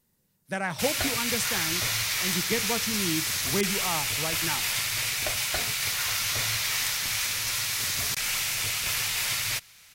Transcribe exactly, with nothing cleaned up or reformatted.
that I hope you understand and you get what you need where you are right now.